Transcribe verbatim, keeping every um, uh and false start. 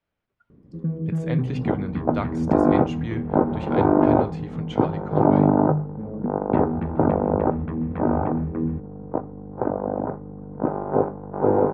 Letztendlich gewinnen die Ducks das Endspiel durch einen Penalty von Charlie Conway.